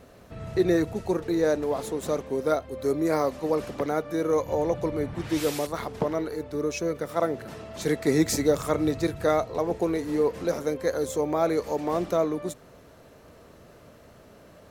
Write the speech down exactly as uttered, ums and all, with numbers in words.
inay ku kordhiyaan wax soo saarkooda gudoomiyaha gobolka Banaadir oo la kulmay guddiga madaxa banaan ee doorashooyinka qaranka shirka higsiga qarni jirka laba kun iyo lixdan ee Soomaaliya oo maanta lagu